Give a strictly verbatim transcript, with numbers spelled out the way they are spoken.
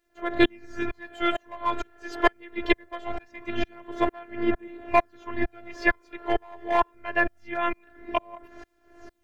Tranquillisez ce soir, disponible qui pas son test intelligent pour s'en faire une idée. On sur les données scientifiques qu'on va avoir. Madame Dion.